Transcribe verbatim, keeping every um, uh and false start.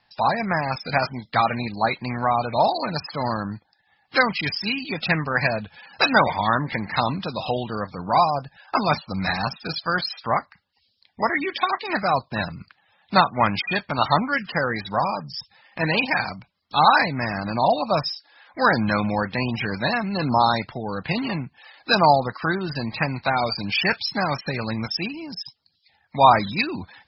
Buy a mast that hasn't got any lightning rod at all in a storm. Don't you see, you timberhead, that no harm can come to the holder of the rod unless the mast is first struck? What are you talking about, then? Not one ship in a hundred carries rods, and Ahab, I, man, and all of us, we're in no more danger then, in my poor opinion, than all the crews in ten thousand ships now sailing the seas. Why, you